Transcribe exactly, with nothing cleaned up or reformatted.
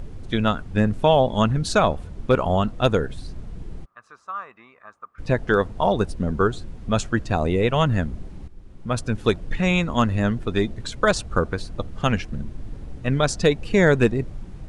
do not then fall on himself, but on others. And society, as the protector of all its members, must retaliate on him, must inflict pain on him for the express purpose of punishment, and must take care that it